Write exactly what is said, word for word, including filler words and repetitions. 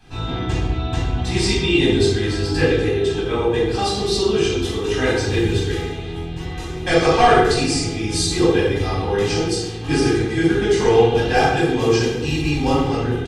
T C B Industries is dedicated to developing custom solutions for the transit industry. At the heart of T C B's steel bending operations is the computer-controlled adaptive motion E B one hundred